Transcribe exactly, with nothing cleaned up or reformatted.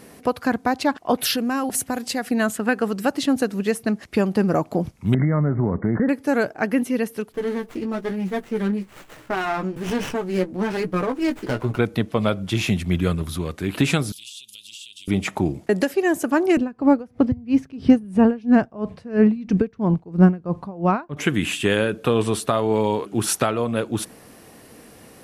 Podkarpacia otrzymały wsparcia finansowego w dwa tysiące dwudziestym piątym roku. Miliony złotych. Dyrektor Agencji Restrukturyzacji i Modernizacji Rolnictwa w Rzeszowie, Błażej Borowiec. Tak, konkretnie ponad dziesięć milionów złotych. tysiąc dwieście dwadzieścia dziewięć kół. Dofinansowanie dla koła gospodyń wiejskich jest zależne od liczby członków danego koła. Oczywiście to zostało ustalone